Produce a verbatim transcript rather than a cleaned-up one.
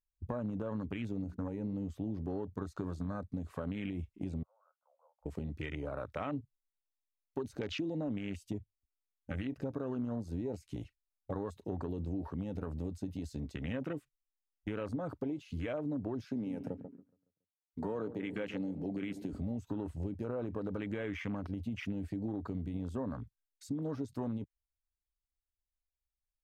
Па недавно призванных на военную службу отпрысков знатных фамилий из множества уголков империи Аратан подскочила на месте. Вид капрал имел зверский, рост около двух метров двадцати сантиметров и размах плеч явно больше метра. Горы перекачанных бугристых мускулов выпирали под облегающим атлетичную фигуру комбинезоном с множеством не...